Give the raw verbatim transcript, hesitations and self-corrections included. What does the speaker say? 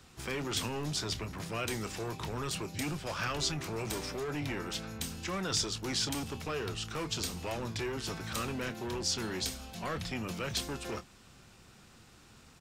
Favors Homes has been providing the Four Corners with beautiful housing for over forty years. Join us as we salute the players, coaches, and volunteers of the Connie Mack World Series. Our team of experts will